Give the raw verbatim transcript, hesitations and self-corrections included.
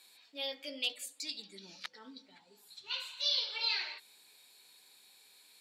ഞങ്ങൾക്ക് നെക്സ്റ്റ് ഇത് നോക്കാം ഗൈസ്.